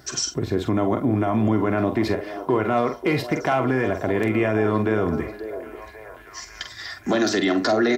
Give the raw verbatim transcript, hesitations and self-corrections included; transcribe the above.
Pues es una, una muy buena noticia. Gobernador, ¿este cable de La Calera iría de dónde a dónde? Bueno, sería un cable